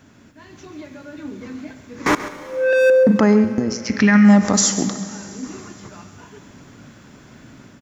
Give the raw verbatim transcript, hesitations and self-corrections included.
появилась стеклянная посуда.